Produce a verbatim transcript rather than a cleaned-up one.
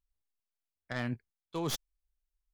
and those